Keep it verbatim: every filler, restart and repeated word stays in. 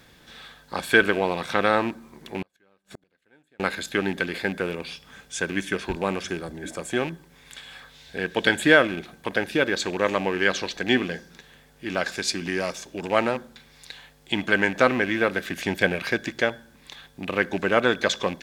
hacer de Guadalajara una ciudad de referencia en la gestión inteligente de los servicios urbanos y de la Administración, eh, potenciar, potenciar y asegurar la movilidad sostenible y la accesibilidad urbana, implementar medidas de eficiencia energética, recuperar el casco antiguo